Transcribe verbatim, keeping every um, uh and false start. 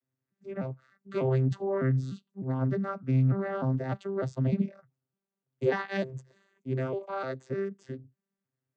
you know, going towards Ronda not being around after WrestleMania. Yeah, and, you know, uh, to, to